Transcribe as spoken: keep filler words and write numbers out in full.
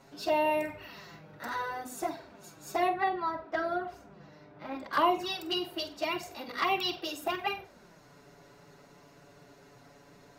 share uh, servo motors and R G B features, and I repeat seven